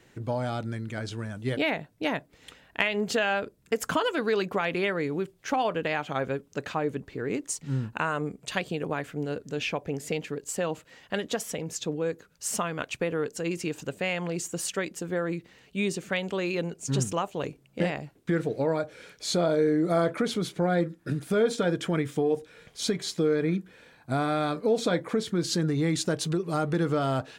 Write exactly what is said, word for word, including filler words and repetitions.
Bayard and then goes around, yeah. Yeah, yeah. And uh, it's kind of a really great area. We've trialled it out over the COVID periods, mm. um, taking it away from the, the shopping centre itself, and it just seems to work so much better. It's easier for the families. The streets are very user-friendly, and it's just mm. lovely. Yeah. yeah. Beautiful. All right. So uh, Christmas parade, Thursday the twenty-fourth, six thirty. Uh, also, Christmas in the East, that's a bit, a bit of a